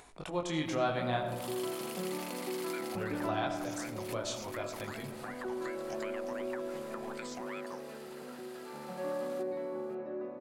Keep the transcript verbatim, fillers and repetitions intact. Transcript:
But what are you driving at? Will it last? That's no question without thinking.